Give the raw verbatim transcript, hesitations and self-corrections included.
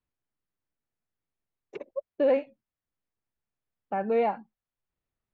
对，答对啊。